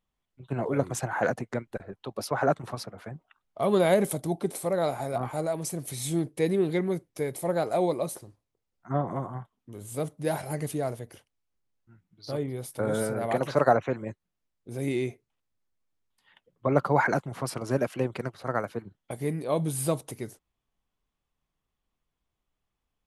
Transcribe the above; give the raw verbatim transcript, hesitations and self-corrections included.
ممكن اقول لك مثلا الحلقات الجامده التوب، بس هو حلقات منفصله، فاهم؟ اه، ما انا عارف انت ممكن تتفرج على حلقة, اه حلقة مثلا في السيزون التاني من غير ما تتفرج على الاول اصلا. اه اه اه. بالظبط، دي احلى حاجة فيه على فكرة. مم، طيب بالظبط. يا اسطى بص انا آه هبعت كانك بتتفرج لك. على فيلم يعني. زي ايه؟ بقول لك هو حلقات منفصله زي الافلام، كانك بتتفرج على فيلم. اكن اه بالظبط كده.